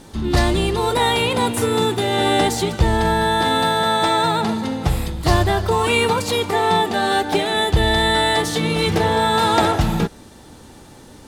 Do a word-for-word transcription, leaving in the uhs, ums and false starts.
何もない夏でした。ただ恋をしただけでした。